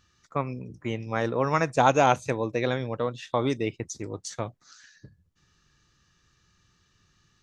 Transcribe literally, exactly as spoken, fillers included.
কম green mile, ওর মানে যা যা আছে বলতে গেলে আমি মোটামুটি সবই দেখেছি বুঝছো।